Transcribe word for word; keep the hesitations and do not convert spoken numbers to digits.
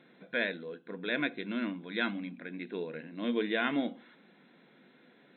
appello. Il problema è che noi non vogliamo un imprenditore, noi vogliamo